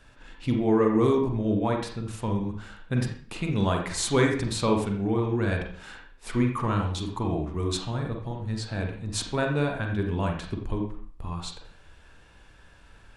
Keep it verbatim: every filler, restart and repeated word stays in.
He wore a robe more white than foam, and, king-like, swathed himself in royal red. Three crowns of gold rose high upon his head. In splendour and in light the Pope passed.